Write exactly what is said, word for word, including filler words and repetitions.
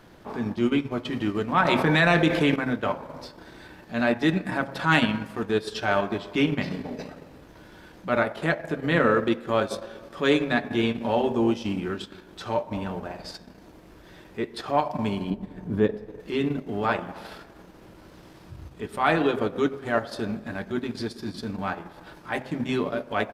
than doing what you do in life. And then I became an adult. And I didn't have time for this childish game anymore. But I kept the mirror because playing that game all those years taught me a lesson. It taught me that in life, if I live a good person and a good existence in life, I can be like